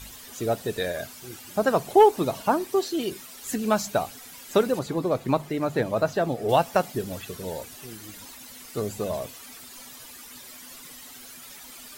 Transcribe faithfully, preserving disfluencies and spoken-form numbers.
違ってて、例えばコープが半年過ぎました。それでも仕事が決まっていません。私はもう終わったって思う人と、そうそう。